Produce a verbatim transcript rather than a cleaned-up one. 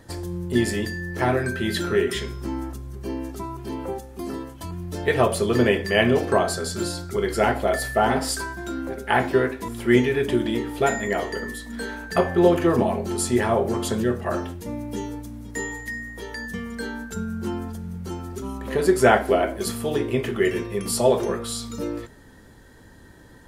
Easy pattern piece creation. It helps eliminate manual processes with ExactFlat's fast and accurate three D to two D flattening algorithms. Upload your model to see how it works on your part. Because ExactFlat is fully integrated in SolidWorks,